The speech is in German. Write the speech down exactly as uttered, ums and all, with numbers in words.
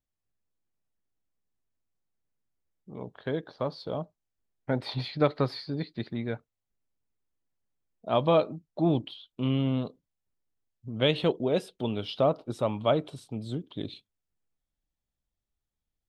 Okay, krass, ja. Hätte ich nicht gedacht, dass ich richtig liege. Aber gut. Mh, welcher U S-Bundesstaat ist am weitesten südlich?